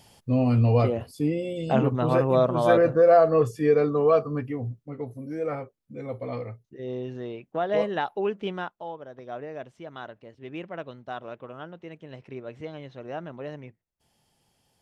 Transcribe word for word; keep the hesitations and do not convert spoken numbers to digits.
No, el novato. que Sí, al yo mejor puse, y jugador puse novato. veterano, sí, era el novato, me equivo- me confundí de la, de la palabra. Sí, sí. ¿Cuál es Gua- la última obra de Gabriel García Márquez? Vivir para contarlo. El coronel no tiene quien la escriba. Cien años de soledad, Memorias de mi